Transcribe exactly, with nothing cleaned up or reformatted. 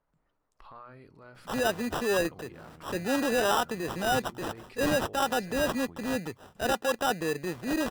Pi left. Pi habitual-te. Segundo relato dos médicos, ele estava desnutrido. Era portador de vírus